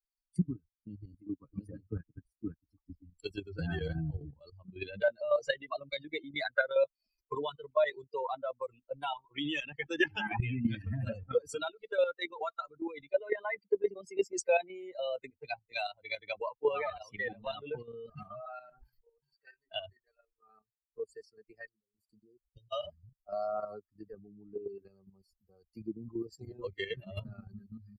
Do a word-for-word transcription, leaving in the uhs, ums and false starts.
cuba hmm. cuba buat macam tu lah, kita cuba tercetus saja. Oh, alhamdulillah. Dan uh, saya dimaklumkan juga ini antara peluang terbaik untuk anda berenang reunion kata je. Selalu kita tengok watak berdua ini. Kalau yang lain kita boleh kongsi sikit sekarang ni uh, tengah tengah tengah tengah buat apa kan? Okey, buat dulu. Ah, dalam uh, proses latihan di studio. Uh, uh, kita dah bermula dalam masa tiga minggu rasanya. Okey. Uh,